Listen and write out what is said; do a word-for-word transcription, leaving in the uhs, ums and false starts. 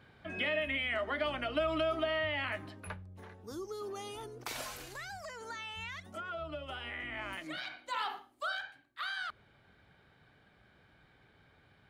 Get in here. We're going to Lululand. Lululand? Lululand? Lululand. Shut the fuck up!